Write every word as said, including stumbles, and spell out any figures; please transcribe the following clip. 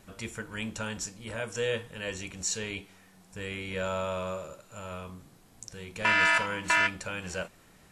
different ringtones that you have there, and as you can see, the uh, um, the Game of Thrones ringtone is up.